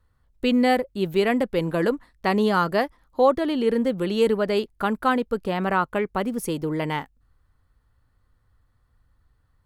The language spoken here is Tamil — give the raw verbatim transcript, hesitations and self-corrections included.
பின்னர், இவ்விரண்டு பெண்களும் தனியாக ஹோட்டலில் இருந்து வெளியேறுவதை கண்காணிப்பு கேமராக்கள் பதிவு செய்துள்ளன.